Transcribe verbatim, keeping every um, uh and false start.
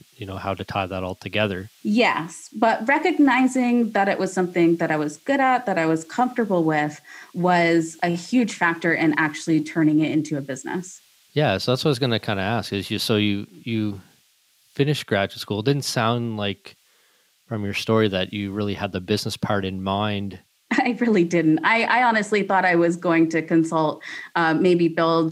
you know, how to tie that all together. Yes. But recognizing that it was something that I was good at, that I was comfortable with, was a huge factor in actually turning it into a business. Yeah. So that's what I was going to kind of ask is you, so you, you finished graduate school. It didn't sound like from your story that you really had the business part in mind. I really didn't. I, I honestly thought I was going to consult, uh, maybe build